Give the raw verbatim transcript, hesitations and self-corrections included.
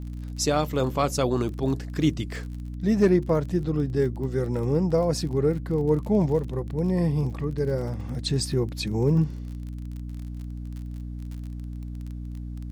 se află în fața unui punct critic. Liderii partidului de guvernământ dau asigurări că oricum vor propune includerea acestei opțiuni